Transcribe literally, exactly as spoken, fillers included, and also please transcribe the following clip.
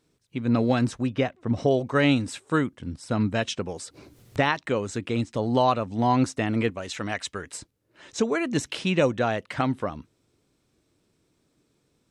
even the ones we get from whole grains, fruit, and some vegetables. That goes against a lot of long-standing advice from experts. So where did this keto diet come from?